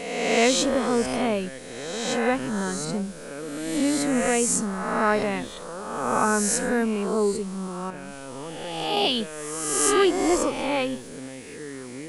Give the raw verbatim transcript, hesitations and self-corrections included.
Ere she beheld Kay, she recognized him, flew to embrace him and cried out, her arms firmly holding him away. Kay! Sweet little Kay!